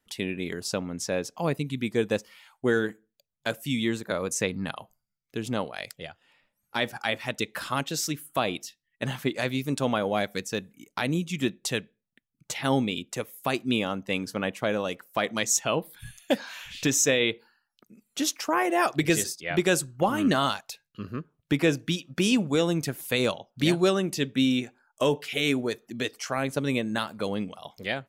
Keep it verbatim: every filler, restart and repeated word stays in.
opportunity or someone says, oh, I think you'd be good at this, where a few years ago I would say, no, there's no way. Yeah. I've I've had to consciously fight. And I've, I've even told my wife, I said, I need you to, to tell me, to fight me on things when I try to like fight myself to say, just try it out. Because, just, yeah. because why mm. not? Mm-hmm. Because be, be willing to fail. Be yeah. willing to be okay with, with trying something and not going well. Yeah.